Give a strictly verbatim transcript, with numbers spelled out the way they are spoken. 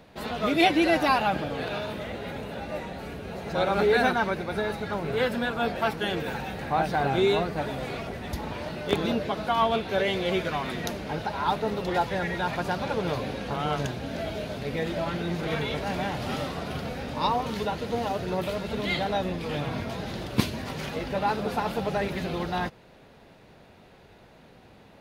धीरे धीरे जा रहा करो सर। अब ये ना बच्चे बच्चे इसका तो एज मेरे को फर्स्ट टाइम है। फर्स्ट टाइम एक दिन पक्का अवल करेंगे ही ग्राउंड में। अरे तो आओ तो हम तो बुलाते हैं, मुझे आप पहचानते ना तुम लोग? हाँ एक ऐसी ग्राउंड में मुझे पता है ना। आओ बुलाते तो और लौटा का बच्चे को निकाला अभी हम लोग। एक कदार तो साफ से बताइए कैसे दौड़ना है।